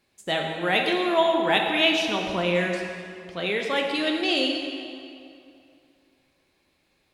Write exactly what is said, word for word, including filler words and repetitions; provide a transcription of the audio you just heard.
that regular old recreational players, players like you and me,